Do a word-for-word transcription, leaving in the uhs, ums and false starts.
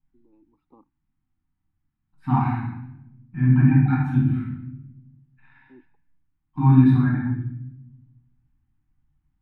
المشتري. صح. انت كده واحد صفر. قول لي سؤال.